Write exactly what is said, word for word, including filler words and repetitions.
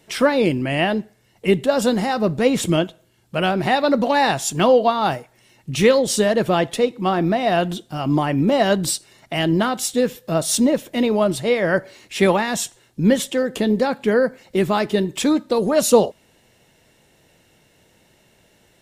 train, man. It doesn't have a basement, but I'm having a blast, no lie. Jill said if I take my meds, uh, my meds and not stiff, uh, sniff anyone's hair, she'll ask Mister Conductor if I can toot the whistle.